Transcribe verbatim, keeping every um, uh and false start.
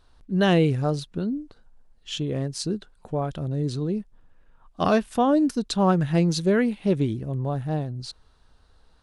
"Nay, husband," she answered, quite uneasily, "I find the time hangs very heavy on my hands."